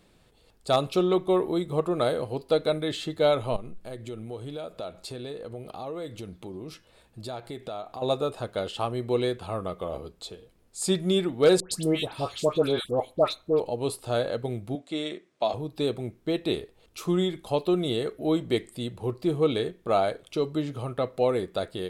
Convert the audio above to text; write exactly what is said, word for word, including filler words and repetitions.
চাঞ্চল্যকর ওই ঘটনায় হত্যাকাণ্ডের শিকার হন একজন মহিলা, তার ছেলে এবং আরও একজন পুরুষ, যাকে তার আলাদা থাকা স্বামী বলে ধারণা করা হচ্ছে। সিডনির ওয়েস্টমিড হাসপাতালে রক্তাক্ত অবস্থায় এবং বুকে, বাহুতে এবং পেটে ছুরির ক্ষত নিয়ে ওই ব্যক্তি ভর্তি হলে প্রায় চব্বিশ ঘন্টা পরে তাকে